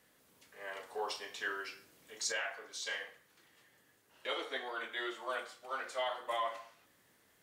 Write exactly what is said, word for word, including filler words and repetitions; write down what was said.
And of course the interior is exactly the same. The other thing we're going to do is we're going to, we're going to talk about